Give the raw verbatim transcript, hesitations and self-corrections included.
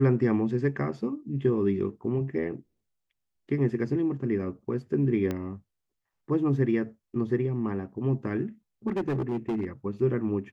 planteamos ese caso, yo digo como que, que en ese caso la inmortalidad pues tendría, pues no sería, no sería mala como tal, porque te permitiría pues durar mucho